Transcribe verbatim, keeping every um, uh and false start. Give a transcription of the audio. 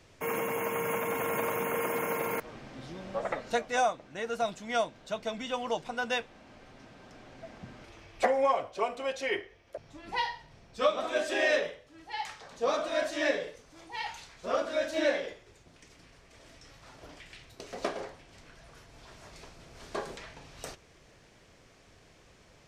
택대함 레이더상 중형 적 경비정으로 판단됨. 중원 전투 배치. 둘셋 전투 배치. 둘셋 전투 배치. 둘셋 전투 배치.